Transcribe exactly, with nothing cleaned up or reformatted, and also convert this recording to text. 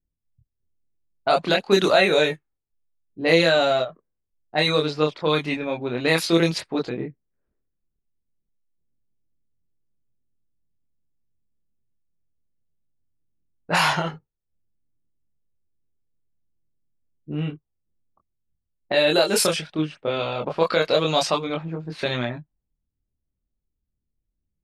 اه بلاك ويدو، ايوه ايوه. اللي هي، ايوه بالظبط، هو دي اللي موجوده، اللي هي فلورنس بوتا دي. مم. آه لا لسه ما شفتوش، ب- بفكر اتقابل مع اصحابي نروح نشوف في السينما يعني.